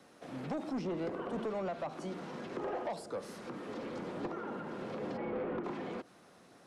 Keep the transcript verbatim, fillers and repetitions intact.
beaucoup gêné tout au long de la partie Horskopf.